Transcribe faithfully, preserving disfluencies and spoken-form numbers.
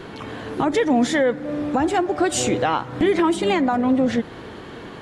然后这种是完全不可取的。日常训练当中就是。